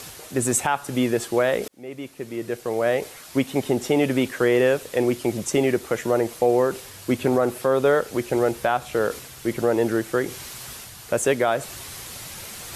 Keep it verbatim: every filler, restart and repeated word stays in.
does this have to be this way? Maybe it could be a different way. We can continue to be creative, and we can continue to push running forward. We can run further, we can run faster, we can run injury-free. That's it, guys.